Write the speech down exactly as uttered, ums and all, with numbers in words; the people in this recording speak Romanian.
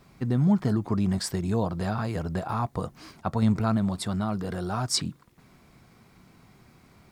de multe lucruri din exterior, de aer, de apă, apoi în plan emoțional, de relații.